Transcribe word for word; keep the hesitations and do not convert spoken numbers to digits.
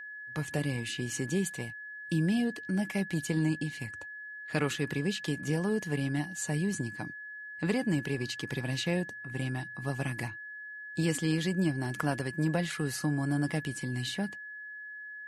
Повторяющиеся действия имеют накопительный эффект. Хорошие привычки делают время союзником. Вредные привычки превращают время во врага. Если ежедневно откладывать небольшую сумму на накопительный счет,